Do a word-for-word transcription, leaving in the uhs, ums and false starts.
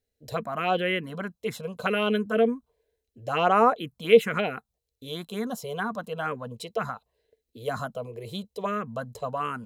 युद्धपराजयनिवृत्तिशृङ्खलानन्तरं दारा इत्येषः एकेन सेनापतिना वञ्चितः, यः तं गृहीत्वा बद्धवान्।